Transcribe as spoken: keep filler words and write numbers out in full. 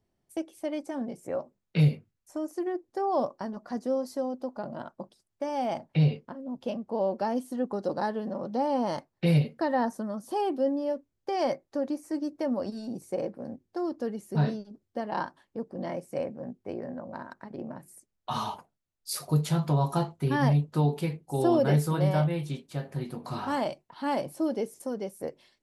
積されちゃうんですよ。ええ、そうすると、あの過剰症とかが起きて、ええ、あの健康を害することがあるので、だええ、からその成分によって取りすぎてもいい成分と取りすはい。ぎたら良くない成分っていうのがあります。あ、そこちゃんと分かっていなはい、いと結構そうで内臓にダすね。メージいっちゃったりとか。はい、はい、そうです、そうです。